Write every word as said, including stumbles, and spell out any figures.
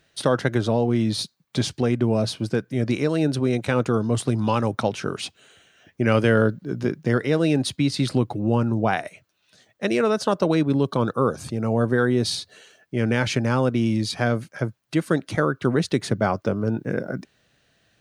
Star Trek has always displayed to us was that, you know, the aliens we encounter are mostly monocultures. You know, their their alien species look one way. And, you know, that's not the way we look on Earth. You know, our various, you know, nationalities have, have different characteristics about them. And uh,